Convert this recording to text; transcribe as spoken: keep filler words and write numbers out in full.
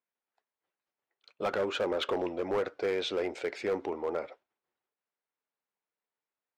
La causa más común de muerte es la infección pulmonar.